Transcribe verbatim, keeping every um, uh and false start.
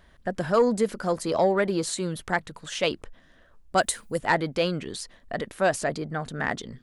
that the whole difficulty already assumes practical shape, but with added dangers that at first I did not imagine.